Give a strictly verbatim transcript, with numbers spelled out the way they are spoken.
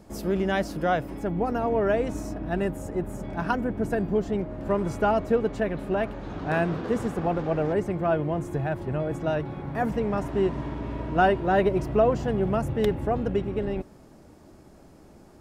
It's really nice to drive. It's a one hour race and it's it's one hundred percent pushing from the start till the checkered flag, and this is what, what a racing driver wants to have, you know. It's like everything must be like, like an explosion. You must be from the beginning